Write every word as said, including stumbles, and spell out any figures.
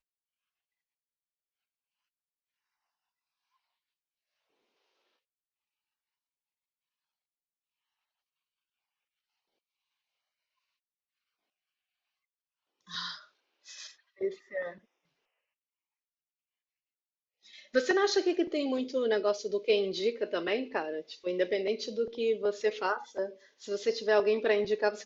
Esse é. Você não acha que, que tem muito o negócio do quem indica também, cara? Tipo, independente do que você faça, se você tiver alguém para indicar, você